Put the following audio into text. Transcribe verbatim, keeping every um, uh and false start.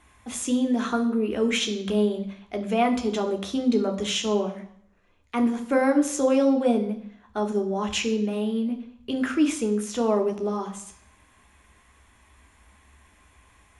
I've seen the hungry ocean gain advantage on the kingdom of the shore, and the firm soil win of the watery main increasing store with loss.